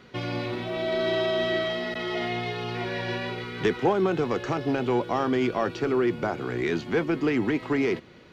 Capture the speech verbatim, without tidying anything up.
Deployment of a Continental Army artillery battery is vividly recreated